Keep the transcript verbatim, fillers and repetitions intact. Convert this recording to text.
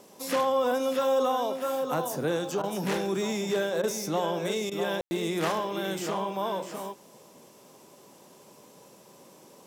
انقلاب عطر جمهوری اسلامی ایران شما